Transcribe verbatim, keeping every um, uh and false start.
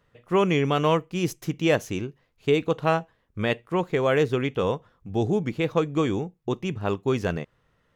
metro নিৰ্মাণৰ কি স্থিতি আছিল সেই কথা মেট্ৰো সেৱাৰে জড়িত বহু বিশেষজ্ঞয়ো অতি ভালকৈ জানে